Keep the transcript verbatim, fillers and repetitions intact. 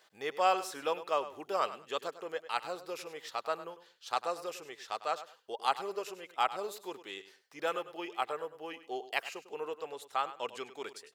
নেপাল, শ্রীলঙ্কা ও ভুটান যথাক্রমে আঠাশ দশমিক সাতান্ন, সাতাশ দশমিক সাতাশ ও আঠারো দশমিক আঠারো স্কোর পেয়ে তিরানব্বই, আটানব্বই ও একশো পনেরোতম স্থান অর্জন করেছে।